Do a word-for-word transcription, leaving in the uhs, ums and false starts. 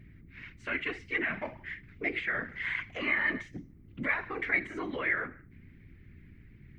So just, you know, make sure. And Rathbone Trades is a lawyer.